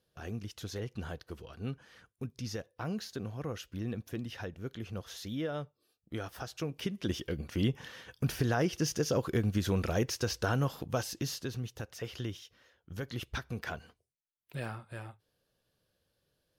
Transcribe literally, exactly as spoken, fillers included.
eigentlich zur Seltenheit geworden. Und diese Angst in Horrorspielen empfinde ich halt wirklich noch sehr, ja, fast schon kindlich irgendwie. Und vielleicht ist das auch irgendwie so ein Reiz, dass da noch was ist, das mich tatsächlich wirklich packen kann. Ja, ja.